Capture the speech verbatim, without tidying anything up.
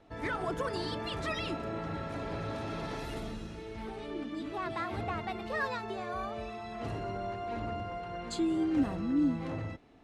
让我助你一臂之力。嗯，一定要把我打扮得漂亮点哦。知音难觅，